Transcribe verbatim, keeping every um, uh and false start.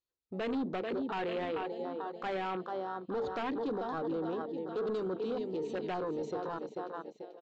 بنی بکر آریائے قیام مختار کے مقابلے میں ابن مطیع کے سرداروں میں سے تھا۔